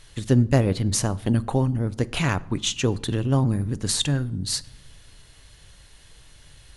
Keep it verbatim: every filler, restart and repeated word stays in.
He then buried himself in a corner of the cab which jolted along over the stones.